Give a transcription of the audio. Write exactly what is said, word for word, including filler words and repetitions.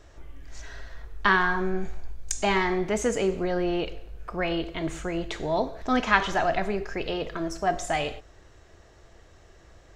Um, and this is a really great and free tool. The only catch is that whatever you create on this website